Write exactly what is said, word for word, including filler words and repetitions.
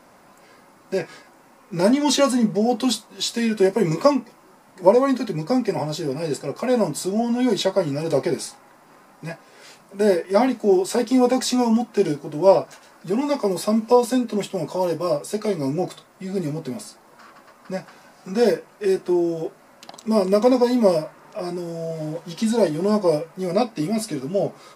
で何も知らずにぼーっとしているとやっぱり無関我々にとって無関係の話ではないですから、彼らの都合の良い社会になるだけです。ね、でやはりこう最近私が思っていることは、世の中の さんパーセント の人が変われば世界が動くというふうに思っています。ね、で、えーとまあ、なかなか今、あのー、生きづらい世の中にはなっていますけれども、